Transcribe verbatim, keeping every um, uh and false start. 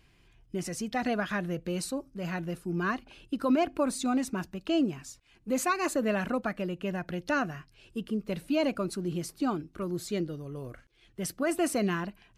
Necesita rebajar de peso, dejar de fumar y comer porciones más pequeñas. Deshágase de la ropa que le queda apretada y que interfiere con su digestión, produciendo dolor. Después de cenar,